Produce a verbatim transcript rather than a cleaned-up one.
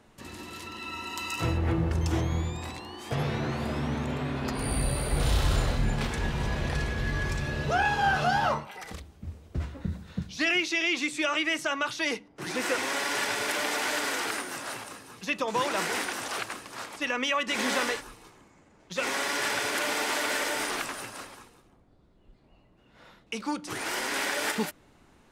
Chérie, chérie, j'y suis arrivé, ça a marché. J'étais en bas là. C'est la meilleure idée que j'ai jamais... jamais... Écoute.